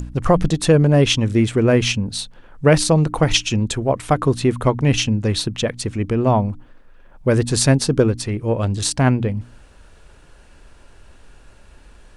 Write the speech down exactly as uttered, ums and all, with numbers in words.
The proper determination of these relations rests on the question to what faculty of cognition they subjectively belong, whether to sensibility or understanding.